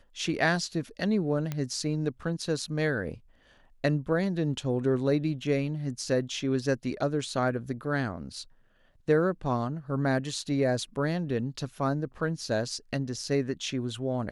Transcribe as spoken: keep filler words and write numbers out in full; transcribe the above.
She asked if anyone had seen the Princess Mary, and Brandon told her Lady Jane had said she was at the other side of the grounds. Thereupon Her Majesty asked Brandon to find the princess and to say that she was wanted.